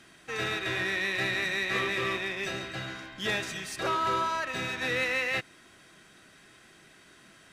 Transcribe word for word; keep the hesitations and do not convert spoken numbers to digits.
Yes, you started it.